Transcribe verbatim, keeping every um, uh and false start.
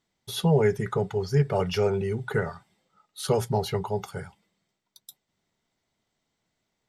Le son a été composé par John Lee Hooker, sauf mention contraire.